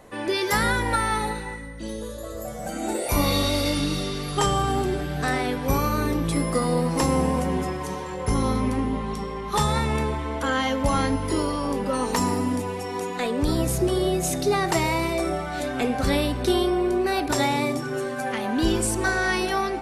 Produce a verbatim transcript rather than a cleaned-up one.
Clavel and breaking